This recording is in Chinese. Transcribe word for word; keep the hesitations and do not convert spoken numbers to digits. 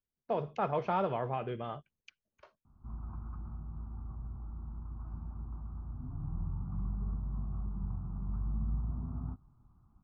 大大逃杀的玩法，对吧？